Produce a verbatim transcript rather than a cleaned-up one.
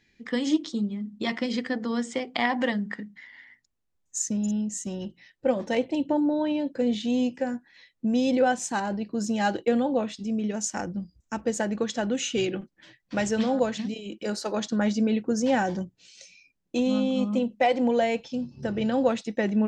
Canjiquinha. E a canjica doce é a branca. Sim, sim. Pronto, aí tem pamonha, canjica, milho assado e cozinhado. Eu não gosto de milho assado, apesar de gostar do cheiro, mas eu não gosto Uhum. de, eu só gosto mais de milho cozinhado. E tem Uhum. pé de moleque, também não gosto de pé de